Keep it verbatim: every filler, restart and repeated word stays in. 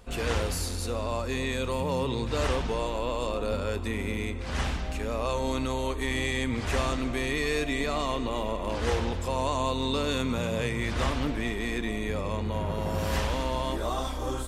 كس زائر الدربار أدي كون إمكان بريانا والقال ميدان بريانا